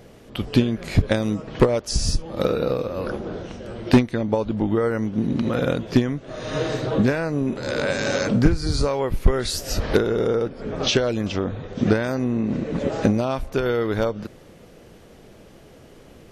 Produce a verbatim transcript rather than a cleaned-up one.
To think and practice uh, thinking about the Bulgarian uh, team, then uh, this is our first uh, challenger. Then and after we have the